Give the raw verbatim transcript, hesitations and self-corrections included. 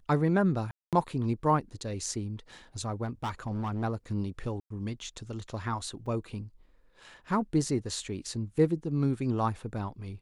I remember how mockingly bright the day seemed as I went back on my melancholy pilgrimage to the little house at Woking. How busy the streets and vivid the moving life about me.